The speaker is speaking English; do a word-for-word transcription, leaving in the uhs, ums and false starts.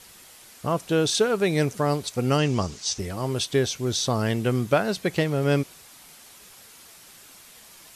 After serving in France for nine months, the armistice was signed and Baz became a member